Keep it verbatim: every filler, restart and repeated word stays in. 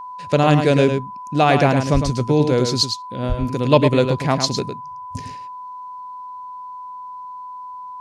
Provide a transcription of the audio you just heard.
then I'm going to lie down in front of the bulldozers. I'm going to lobby the local council that